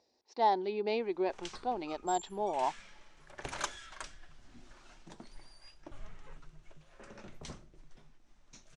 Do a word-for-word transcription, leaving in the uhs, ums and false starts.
Stanley, you may regret postponing it much more.